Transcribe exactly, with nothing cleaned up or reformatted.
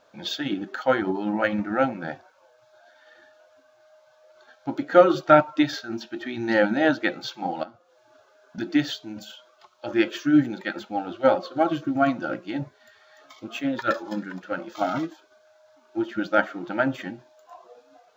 You can see the coil will wind around there. But because that distance between there and there is getting smaller, the distance of the extrusion is getting smaller as well. So if I just rewind that again, we'll change that to one hundred twenty-five, which was the actual dimension.